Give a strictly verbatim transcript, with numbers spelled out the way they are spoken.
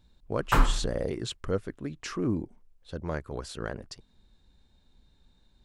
"What you say is perfectly true," said Michael with serenity.